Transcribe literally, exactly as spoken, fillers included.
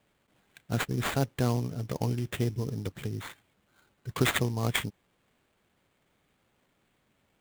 As we sat down at the only table in the place, the crystal merchant